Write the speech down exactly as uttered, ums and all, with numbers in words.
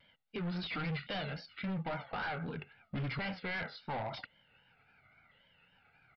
It was a strange furnace, fueled by firewood, with a transparent frost.